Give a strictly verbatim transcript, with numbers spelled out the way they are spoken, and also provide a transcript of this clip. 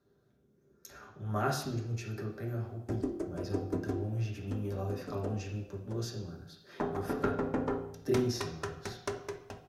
O máximo de motivo que eu tenho é a Rupi, mas a Rupi tá longe de mim e ela vai ficar longe de mim por duas semanas. Eu vou ficar três semanas.